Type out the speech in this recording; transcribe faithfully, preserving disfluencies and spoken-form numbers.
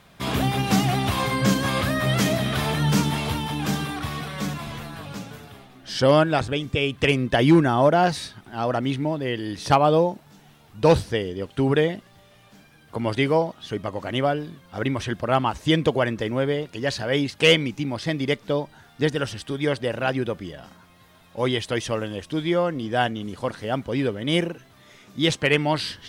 Son las veinte y treinta y una horas ahora mismo del sábado doce de octubre. Como os digo, soy Paco Caníbal. Abrimos el programa ciento cuarenta y nueve, que ya sabéis que emitimos en directo desde los estudios de Radio Utopía. Hoy estoy solo en el estudio, ni Dani ni Jorge han podido venir y esperemos